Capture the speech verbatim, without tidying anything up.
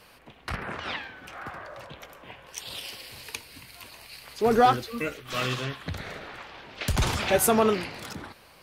Someone dropped. Body there. Got someone.